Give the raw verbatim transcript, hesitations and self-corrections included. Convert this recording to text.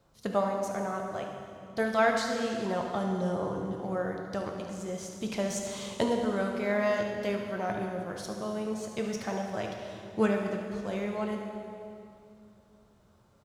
The bones are not like, they're largely, you know, unknown or don't exist because in the Baroque era, they were not universal bowings. It was kind of like whatever the player wanted